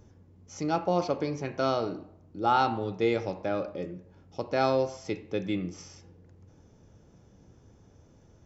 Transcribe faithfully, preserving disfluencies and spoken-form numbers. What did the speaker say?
Singapore Shopping Centre La Mode Hotel and Hotel Citadines